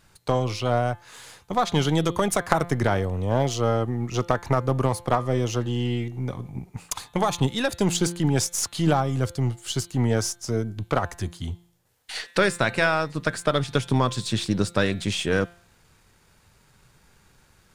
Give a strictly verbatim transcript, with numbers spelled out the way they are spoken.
to, że no właśnie, że nie do końca karty grają, nie? Że, że tak na dobrą sprawę, jeżeli... No, no właśnie, ile w tym wszystkim jest skilla, ile w tym wszystkim jest praktyki? To jest tak, ja tu tak staram się też tłumaczyć, jeśli dostaję gdzieś